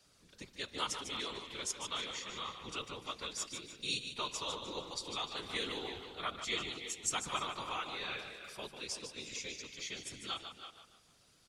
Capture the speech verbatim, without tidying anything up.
tych piętnastu milionów, które składają się na budżet obywatelski i to, co było postulatem wielu rad dzielnic, zagwarantowanie kwoty sto pięćdziesiąt tysięcy dla